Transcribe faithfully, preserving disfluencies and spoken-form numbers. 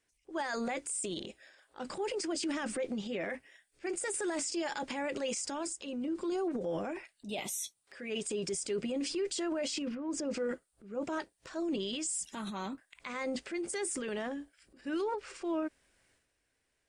Well, let's see. According to what you have written here, Princess Celestia apparently starts a nuclear war. Yes. Creates a dystopian future where she rules over robot ponies. Uh-huh. And Princess Luna, who, for